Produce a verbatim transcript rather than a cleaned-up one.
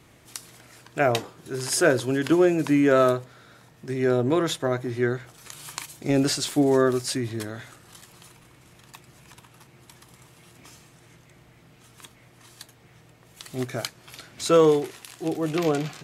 Now, as it says, when you're doing the uh, the uh, motor sprocket here, and this is for, let's see here, okay, so what we're doing